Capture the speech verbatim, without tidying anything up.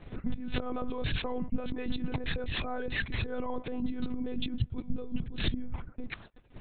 Examinador são das medidas necessárias que serão atendidas no medida do possível.